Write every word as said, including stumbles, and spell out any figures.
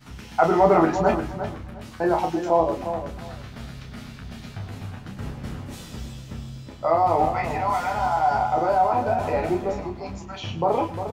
قبل ما اضرب السنايبر ايوه حد يتصور. اه وباين قوي ان انا ابيع واحده يعني، بس مش بره